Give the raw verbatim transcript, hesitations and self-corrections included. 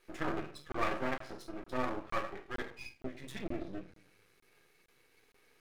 Terminus provides access to the McDonald Carport Bridge, which continues in